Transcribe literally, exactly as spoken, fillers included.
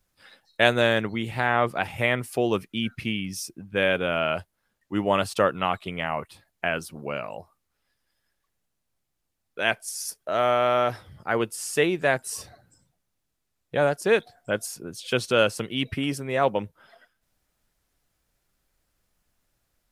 And then we have a handful of E Ps that uh, we want to start knocking out as well. That's, uh, I would say that's, yeah, that's it. That's, it's just uh, some E Ps in the album.